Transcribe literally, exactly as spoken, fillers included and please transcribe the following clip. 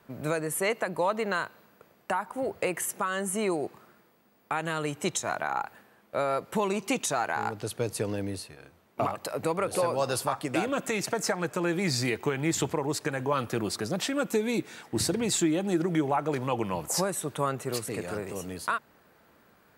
dvadesetak godina takvu ekspanziju analitičara, političara. Imate specijalne emisije. Dobro, to se vode svaki dan. Imate i specijalne televizije koje nisu proruske nego antiruske. Znači imate vi, u Srbiji su jedni i drugi ulagali mnogo novca. Koje su to antiruske televizije?